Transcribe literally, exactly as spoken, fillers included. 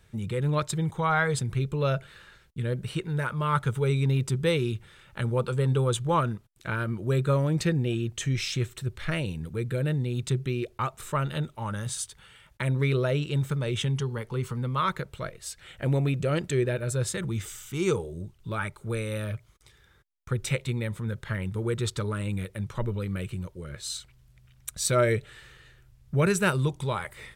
and you're getting lots of inquiries and people are, you know, hitting that mark of where you need to be and what the vendors want, um, we're going to need to shift the pain. We're going to need to be upfront and honest and relay information directly from the marketplace. And when we don't do that, as I said, we feel like we're protecting them from the pain, but we're just delaying it and probably making it worse. So what does that look like?